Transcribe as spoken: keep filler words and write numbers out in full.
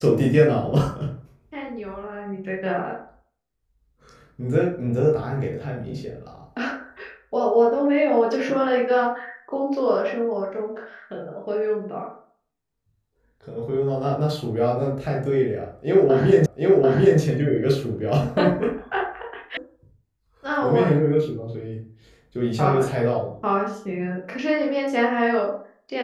手提电脑吗？太牛了，你这个，你这你这个答案给的太明显了。我我都没有，我就说了一个工作生活中可能会用到。可能会用到那那鼠标，那太对了呀，因为我面因为我面前就有一个鼠标，那我面前就有一个鼠标，所以就一下就好猜到了。好行，可是你面前还有电